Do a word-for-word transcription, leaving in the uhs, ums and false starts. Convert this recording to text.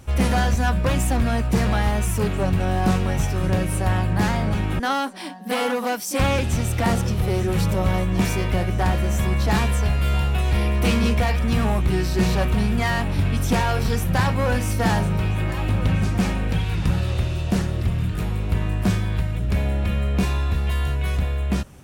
Ты должна быть со мной, ты моя судьба, но я мыслю рационально. Но верю во все эти сказки, верю, что они все когда-то случатся. Ты никак не убежишь от меня, ведь я уже с тобой связан.